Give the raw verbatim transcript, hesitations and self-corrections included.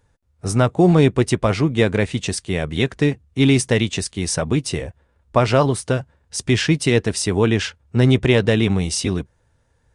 Знакомые по типажу географические объекты или исторические события, пожалуйста, спешите, это всего лишь на непреодолимые силы.